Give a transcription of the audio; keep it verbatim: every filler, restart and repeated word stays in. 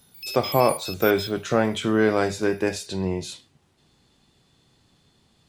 the hearts of those who are trying to realize their destinies.